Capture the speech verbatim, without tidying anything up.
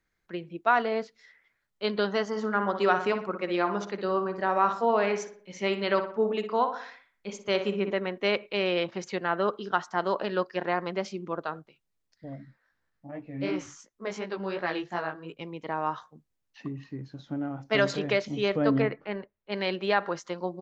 principales. Entonces es una motivación porque digamos que todo mi trabajo es ese dinero público esté eficientemente eh, gestionado y gastado en lo que realmente es importante. Sí. Ay, qué bien. Es, me siento muy realizada en mi, en mi trabajo. Sí, sí, eso suena bastante. Pero sí que es cierto que en, en el día pues tengo